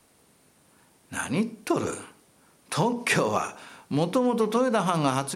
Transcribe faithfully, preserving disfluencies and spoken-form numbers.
何言っとる。特許はもともと豊田藩が発明したもんや。